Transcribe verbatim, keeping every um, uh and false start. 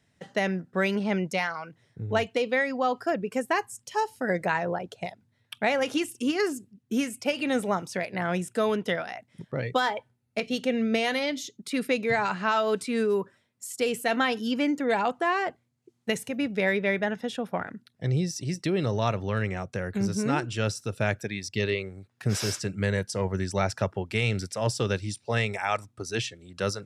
let them bring him down mm-hmm. like they very well could, because that's tough for a guy like him, right? Like he's he is he's taking his lumps right now. He's going through it. Right. But if he can manage to figure out how to stay semi-even throughout that, this could be very, very beneficial for him. And he's he's doing a lot of learning out there, because mm-hmm. it's not just the fact that he's getting consistent minutes over these last couple of games. It's also that he's playing out of position. He doesn't